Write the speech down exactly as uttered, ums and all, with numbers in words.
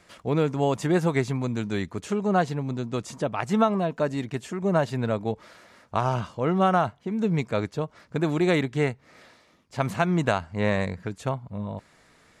오늘도 뭐 집에서 계신 분들도 있고 출근하시는 분들도 진짜 마지막 날까지 이렇게 출근하시느라고 아, 얼마나 힘듭니까? 그렇죠? 근데 우리가 이렇게 참 삽니다. 예, 그렇죠? 어.